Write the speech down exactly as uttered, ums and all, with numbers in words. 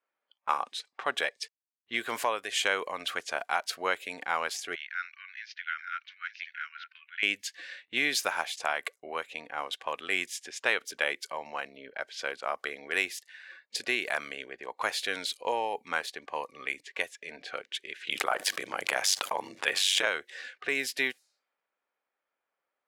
Art Project. You can follow this show on Twitter at Working Hours three and on Instagram at Working Hours Pod Leeds. Use the hashtag Working Hours Pod Leeds to stay up to date on when new episodes are being released, to D M me with your questions, or most importantly, to get in touch if you'd like to be my guest on this show. Please do